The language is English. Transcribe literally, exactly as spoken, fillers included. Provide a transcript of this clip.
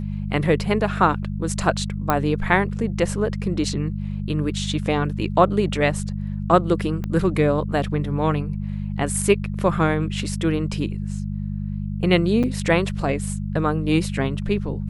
and her tender heart was touched by the apparently desolate condition in which she found the oddly dressed, odd-looking little girl that winter morning, as sick for home she stood in tears. In a new, strange place, among new, strange people.